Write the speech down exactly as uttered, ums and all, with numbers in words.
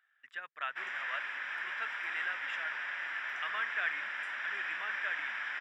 च्या प्रादुर्भावात पृथक केलेला विषाणू अमांटाडिन आणि रिमांटाडिन